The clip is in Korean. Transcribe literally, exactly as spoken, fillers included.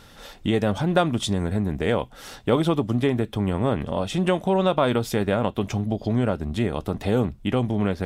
이에 대한 환담도 진행을 했는데요. 여기서도 문재인 대통령은 어, 신종 코로나 바이러스에 대한 어떤 정보 공유라든지 어떤 대응 이런 부분에서